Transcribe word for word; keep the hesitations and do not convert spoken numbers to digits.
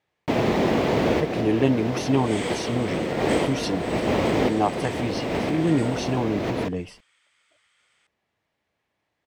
Akken llan imusniwen n tesnujya, tusint, neɣ tafizikt, i llan imusniwen n tutlayt.